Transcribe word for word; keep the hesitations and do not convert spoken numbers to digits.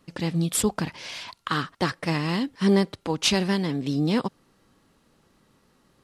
krevní cukr. A také hned po červeném víně